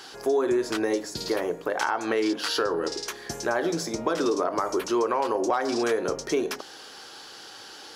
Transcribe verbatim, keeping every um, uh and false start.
for this next gameplay. I made sure of it. Now, as you can see, Buddy looks like Michael Jordan. I don't know why he wearing a pink